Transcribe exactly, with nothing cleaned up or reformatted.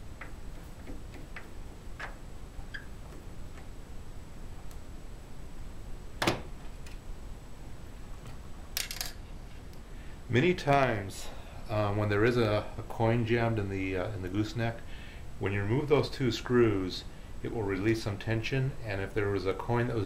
Many times um, when there is a, a coin jammed in the uh, in the gooseneck, when you remove those two screws, it will release some tension, and if there was a coin that was